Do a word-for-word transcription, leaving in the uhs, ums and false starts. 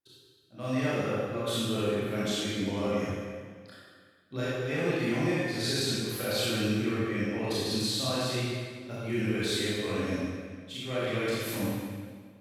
and on the other, Luxembourg and French speaking Wallonia. Like Leone de Jonge is assistant professor in European politics and society at the University of Groningen. She graduated from